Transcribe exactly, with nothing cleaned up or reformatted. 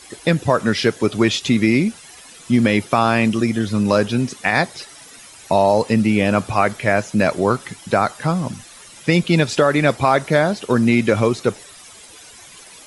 In partnership with Wish T V, you may find Leaders and Legends at all indiana podcast network dot com. Thinking of starting a podcast or need to host a